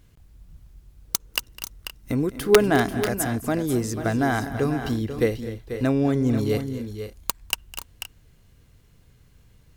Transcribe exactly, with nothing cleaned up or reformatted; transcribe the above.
Emutuo na nkatankwan yɛ edziban a dɔm pii pɛ na wɔnyim yɛ.